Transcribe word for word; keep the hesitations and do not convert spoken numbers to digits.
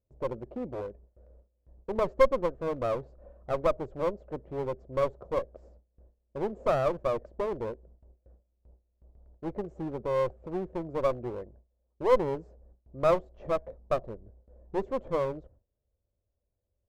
instead of the keyboard. In my step event for a mouse, I've got this one script here that's mouse clicks. And inside, if I expand it, we can see that there are three things that I'm doing. One is mouse check button. This returns